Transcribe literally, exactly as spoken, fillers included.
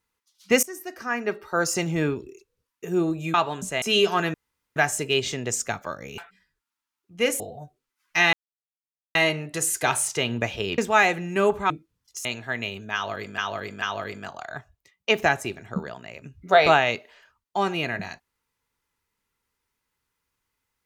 This is the kind of person who who you problem say see on Investigation Discovery. This and and disgusting behavior is why I have no problem saying her name, Mallory, Mallory, Mallory Miller, if that's even her real name. Right. But on the internet.